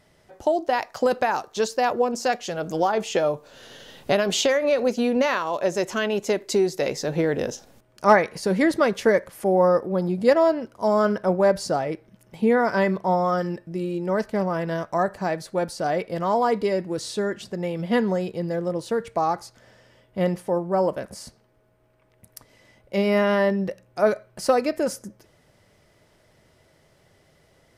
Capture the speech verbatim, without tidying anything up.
I pulled that clip out, just that one section of the live show, and I'm sharing it with you now as a Tiny Tip Tuesday, so here it is. All right, so here's my trick for when you get on, on a website. Here I'm on the North Carolina Archives website, and all I did was search the name Henley in their little search box and for relevance. And uh, so I get this